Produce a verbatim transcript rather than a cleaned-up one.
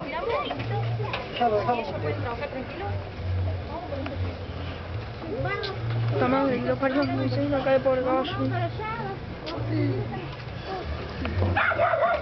Tiramos un poquito. Y ellos pueden trabajar tranquilo. Estamos de los paros muy acá de por caballo.